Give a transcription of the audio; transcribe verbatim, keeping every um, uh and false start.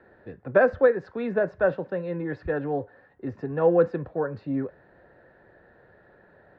The best way to squeeze that special thing into your schedule is to know what's important to you.